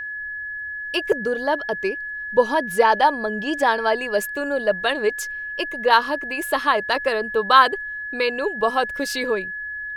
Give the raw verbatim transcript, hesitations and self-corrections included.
ਇੱਕ ਦੁਰਲੱਭ ਅਤੇ ਬਹੁਤ ਜ਼ਿਆਦਾ ਮੰਗੀ ਜਾਣ ਵਾਲੀ ਵਸਤੂ ਨੂੰ ਲੱਭਣ ਵਿੱਚ ਇੱਕ ਗ੍ਰਾਹਕ ਦੀ ਸਹਾਇਤਾ ਕਰਨ ਤੋਂ ਬਾਅਦ ਮੈਨੂੰ ਬਹੁਤ ਖੁਸ਼ੀ ਹੋਈ।